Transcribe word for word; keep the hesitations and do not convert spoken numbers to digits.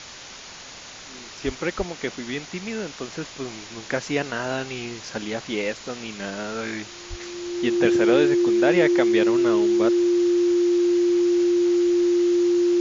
Siempre como que fui bien tímido, entonces pues nunca hacía nada, ni salía a fiestas, ni nada. Y, y en tercero de secundaria cambiaron a un vato